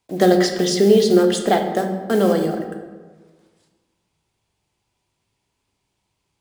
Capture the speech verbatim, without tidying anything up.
de l'expressionisme abstracte a Nova York.